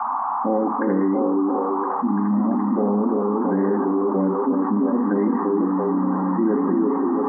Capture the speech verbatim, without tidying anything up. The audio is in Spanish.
Ok. uno, dos, tres, cuatro, cinco, seis, siete.